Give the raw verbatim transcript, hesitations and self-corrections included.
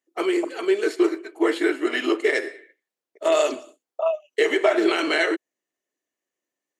I mean, I mean, let's look at the question. Let's really look at it. Um, everybody's not married.